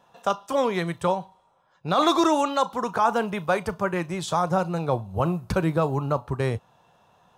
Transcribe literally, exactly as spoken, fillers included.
తత్వం ఏమిటో, నలుగురు ఉన్నప్పుడు కాదండి బయటపడేది, సాధారణంగా ఒంటరిగా ఉన్నప్పుడే